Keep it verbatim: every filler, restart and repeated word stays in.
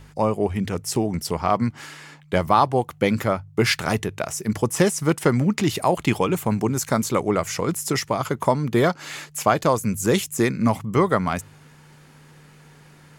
Euro hinterzogen zu haben. Der Warburg-Banker bestreitet das. Im Prozess wird vermutlich auch die Rolle von Bundeskanzler Olaf Scholz zur Sprache kommen, der zweitausendsechzehn noch Bürgermeister